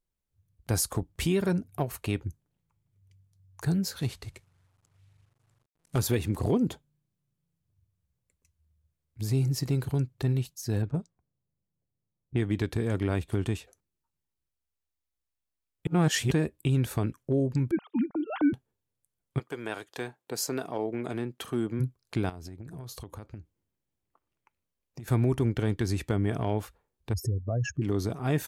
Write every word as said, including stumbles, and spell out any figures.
Das Kopieren aufgeben. Ganz richtig. Aus welchem Grund? Sehen Sie den Grund denn nicht selber? Erwiderte er gleichgültig. Er marschierte ihn von oben und bemerkte, dass seine Augen einen trüben, glasigen Ausdruck hatten. Die Vermutung drängte sich bei mir auf, dass der beispiellose Eifer